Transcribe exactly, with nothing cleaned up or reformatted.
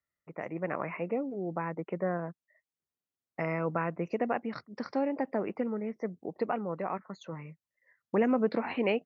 تقريبًا أو أي حاجة، وبعد كده آآ وبعد كده بقى بيخ بتختار أنت التوقيت المناسب وبتبقى المواضيع أرخص شوية، ولمّا بتروح هناك